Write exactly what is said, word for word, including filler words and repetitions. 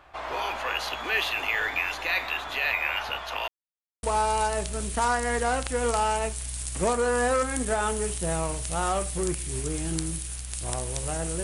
Going for a submission here against Cactus Jack. That's a tall. Wife, I'm tired of your life. Go to the river and drown yourself. I'll push you in. Follow that